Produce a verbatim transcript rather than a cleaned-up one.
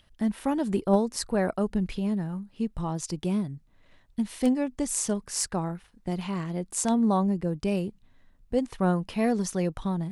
In front of the old square open piano, he paused again, and fingered the silk scarf that had, at some long ago date, been thrown carelessly upon it.